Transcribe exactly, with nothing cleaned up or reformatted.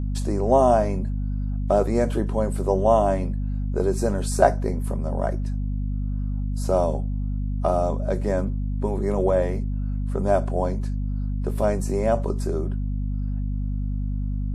the line, uh, the entry point for the line that is intersecting from the right. So uh, again, moving away from that point defines the amplitude.